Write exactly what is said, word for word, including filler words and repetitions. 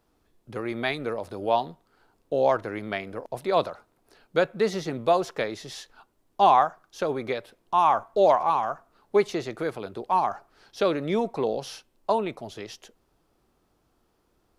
the remainder of the one or the remainder of the other. But this is in both cases R, so we get R or R, which is equivalent to R. So the new clause only consists